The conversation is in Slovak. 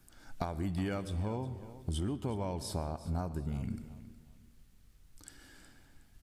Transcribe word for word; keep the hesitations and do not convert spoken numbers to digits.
A vidiac ho, zľutoval sa nad ním.